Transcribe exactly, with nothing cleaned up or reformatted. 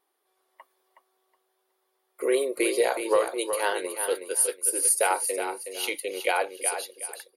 Green beat out Rodney Carney for the Sixers starting shooting guard position.